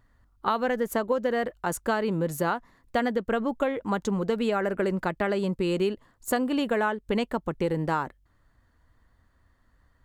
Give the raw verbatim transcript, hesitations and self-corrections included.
அவரது சகோதரர் அஸ்காரி மிர்சா தனது பிரபுக்கள் மற்றும் உதவியாளர்களின் கட்டளையின் பேரில் சங்கிலிகளால் பிணைக்கப்பட்டிருந்தார்.